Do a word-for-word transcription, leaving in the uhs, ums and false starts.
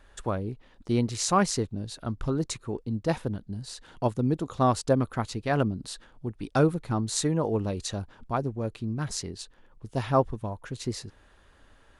This way, the indecisiveness and political indefiniteness of the middle-class democratic elements would be overcome sooner or later by the working masses with the help of our criticism.